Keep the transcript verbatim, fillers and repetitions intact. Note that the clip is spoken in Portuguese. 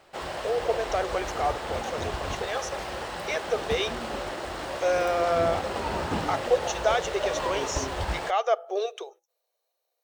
Um comentário qualificado pode fazer uma diferença. E também uh, a quantidade de questões de cada ponto